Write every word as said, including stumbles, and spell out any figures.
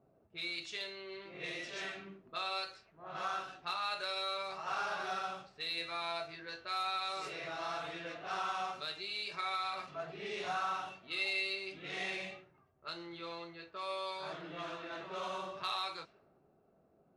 Kechin, Kechin, Bhat, Bhat, Pada, Pada, Seva Virata, Seva Virata, Badiha, Badiha, Ye, Ye, Anyonyato, Anyonyato, Bhaga.